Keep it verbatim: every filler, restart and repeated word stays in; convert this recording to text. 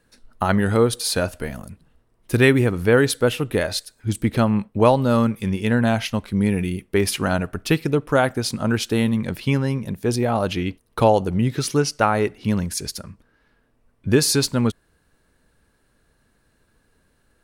I'm your host, Seth Balin. Today we have a very special guest who's become well known in the international community based around a particular practice and understanding of healing and physiology called the mucusless diet healing system. This system was